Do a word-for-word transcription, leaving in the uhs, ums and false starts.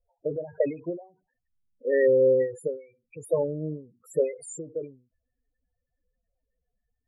porque las películas eh, se, que son súper